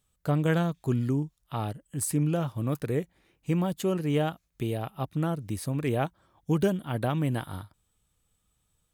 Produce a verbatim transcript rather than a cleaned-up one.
ᱠᱟᱝᱲᱟ, ᱠᱩᱞᱞᱩ ᱟᱨ ᱥᱤᱢᱞᱟᱹ ᱦᱚᱱᱚᱛ ᱨᱮ ᱦᱤᱢᱟᱪᱚᱞ ᱨᱮᱭᱟᱜ ᱯᱮᱭᱟ ᱟᱯᱱᱟᱨ ᱫᱤᱥᱚᱢ ᱨᱮᱭᱟᱜ ᱩᱰᱟᱹᱱ ᱟᱰᱟ ᱢᱮᱱᱟᱜᱼᱟ ᱾